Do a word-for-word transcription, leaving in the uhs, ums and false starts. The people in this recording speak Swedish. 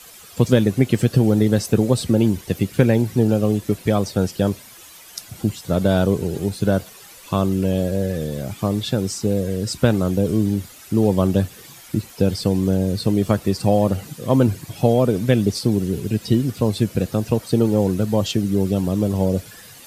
fått väldigt mycket förtroende i Västerås, men inte fick förlängt nu när de gick upp i Allsvenskan. Fostrad där och, och, och sådär. Han, eh, han känns eh, spännande, ung, lovande ytter som, eh, som ju faktiskt har, ja, men, har väldigt stor rutin från Superettan trots sin unga ålder, bara tjugo år gammal, men har